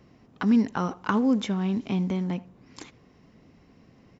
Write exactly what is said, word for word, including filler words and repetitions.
I mean uh, I will join and then like